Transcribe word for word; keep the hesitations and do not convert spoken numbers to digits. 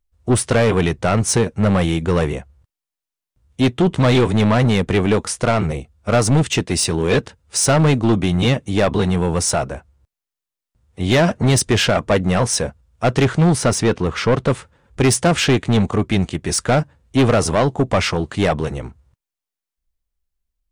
устраивали танцы на моей голове. И тут мое внимание привлек странный, размывчатый силуэт в самой глубине яблоневого сада. Я не спеша поднялся, отряхнул со светлых шортов приставшие к ним крупинки песка и в развалку пошел к яблоням.